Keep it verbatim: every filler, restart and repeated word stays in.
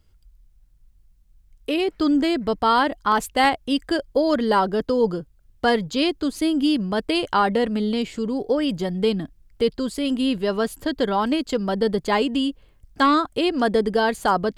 एह् तुं'दे बपार आस्तै इक होर लागत होग, पर जे तुसें गी मते आर्डर मिलने शुरू होई जंदे न ते तुसें गी व्यवस्थत रौह्‌ने च मदद चाहिदी, तां एह् मददगार साबत